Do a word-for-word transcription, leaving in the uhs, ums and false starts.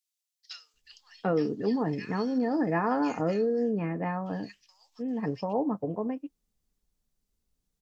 Ừ, đúng rồi, nó mới nhớ rồi đó, ở nhà tao, ơ, ưm, thành phố mà cũng có mấy cái